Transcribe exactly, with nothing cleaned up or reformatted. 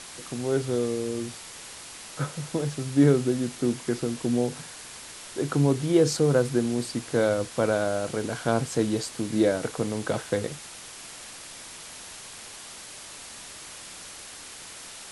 como esos, como esos videos de YouTube que son como, eh, como diez horas de música para relajarse y estudiar con un café.